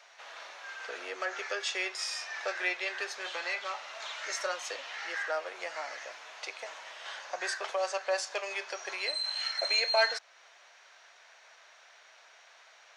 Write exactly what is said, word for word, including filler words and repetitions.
तो ये multiple shades का ग्रेडियंट इसमें बनेगा, इस तरह से ये फ्लावर यहाँ आएगा। ठीक है, अब इसको थोड़ा सा प्रेस करूँगी तो फिर ये, अभी ये पार्ट